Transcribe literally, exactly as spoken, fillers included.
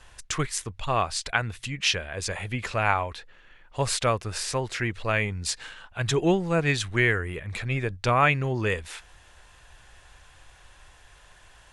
twixt the past and the future as a heavy cloud, hostile to sultry plains, and to all that is weary and can neither die nor live.